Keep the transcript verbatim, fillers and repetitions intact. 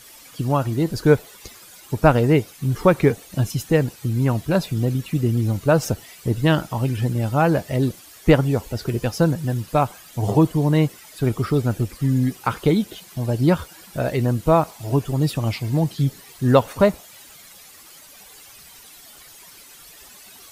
qui vont arriver, parce que faut pas rêver. Une fois que un système est mis en place, une habitude est mise en place, eh bien, en règle générale, elle perdure, parce que les personnes n'aiment pas retourner sur quelque chose d'un peu plus archaïque, on va dire, euh, et n'aiment pas retourner sur un changement qui leur ferait